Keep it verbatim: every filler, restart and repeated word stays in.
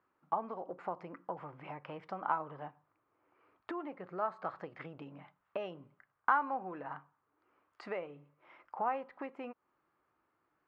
andere opvatting over werk heeft dan ouderen. Toen ik het las, dacht ik drie dingen. één. Amohula. twee. Quiet quitting.